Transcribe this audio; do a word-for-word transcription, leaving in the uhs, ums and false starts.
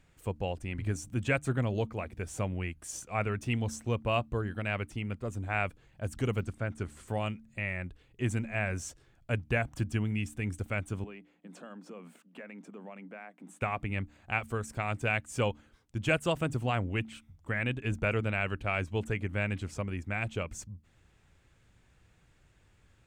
football team, because the Jets are going to look like this some weeks. Either a team will slip up, or you're going to have a team that doesn't have as good of a defensive front and isn't as adept at doing these things defensively in terms of getting to the running back and stopping him at first contact. So the Jets' offensive line, which granted is better than advertised, will take advantage of some of these matchups.